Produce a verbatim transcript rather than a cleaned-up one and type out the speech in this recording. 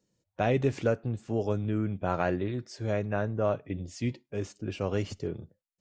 Beide Flotten fuhren nun parallel zueinander in südöstlicher Richtung.